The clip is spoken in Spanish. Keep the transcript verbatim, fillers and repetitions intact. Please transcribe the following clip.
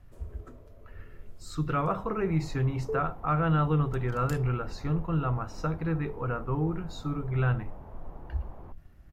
Su trabajo revisionista ha ganado notoriedad en relación con la masacre de Oradour-sur-Glane.